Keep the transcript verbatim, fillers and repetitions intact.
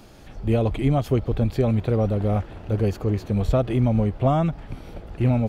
Dijalog ima svoj potencijal, mi treba da ga, da ga iskoristimo. Sad imamo i plan, imamo